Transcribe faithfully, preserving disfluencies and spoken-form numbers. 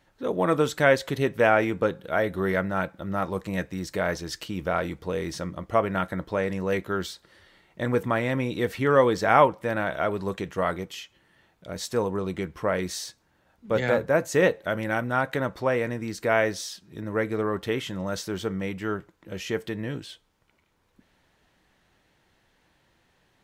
So one of those guys could hit value, but I agree. I'm not. I'm not looking at these guys as key value plays. I'm, I'm probably not going to play any Lakers. And with Miami, if Hero is out, then I, I would look at Dragic. Uh, still a really good price. But yeah. that, that's it. I mean, I'm not going to play any of these guys in the regular rotation unless there's a major a shift in news.